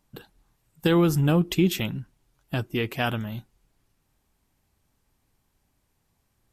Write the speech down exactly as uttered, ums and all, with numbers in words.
There was no teaching at the academy.